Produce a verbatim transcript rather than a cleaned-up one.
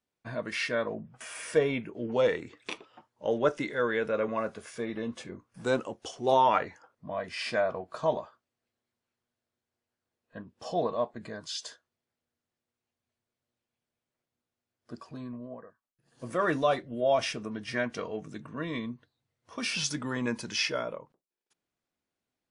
have a shadow fade away, I'll wet the area that I want it to fade into, then apply my shadow color and pull it up against the clean water. A very light wash of the magenta over the green pushes the green into the shadow.